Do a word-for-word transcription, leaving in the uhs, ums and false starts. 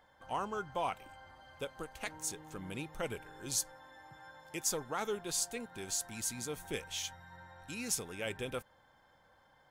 armored body that protects it from many predators. It's a rather distinctive species of fish, easily identified